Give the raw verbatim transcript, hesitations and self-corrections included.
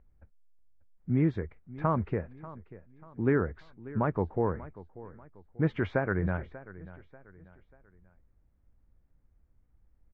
Music, Tom Kitt. Lyrics, Michael Corey. Mister Saturday Night.